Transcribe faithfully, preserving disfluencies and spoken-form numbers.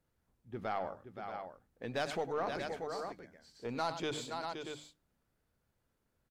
devour, devour. And that's, that's what we're up against. That's what we're up against. And not just, not just